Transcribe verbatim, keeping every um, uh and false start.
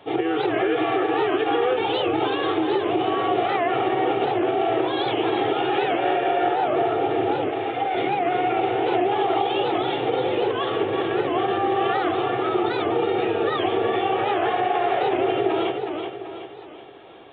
Here's pitch for